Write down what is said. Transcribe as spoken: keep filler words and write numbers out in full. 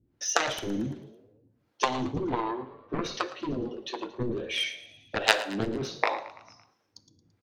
Session, John Hoover first appealed to the British, but had no response.